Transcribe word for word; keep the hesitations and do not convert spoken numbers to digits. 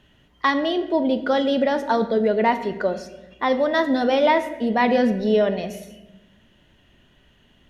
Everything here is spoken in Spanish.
Amin publicó libros autobiográficos, algunas novelas y varios guiones.